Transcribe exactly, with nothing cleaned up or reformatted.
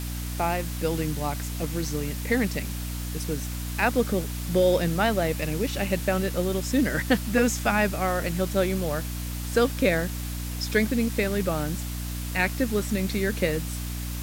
five building blocks of resilient parenting. This was applicable in my life, and I wish I had found it a little sooner. Those five are, and he'll tell you more, self-care, strengthening family bonds, active listening to your kids,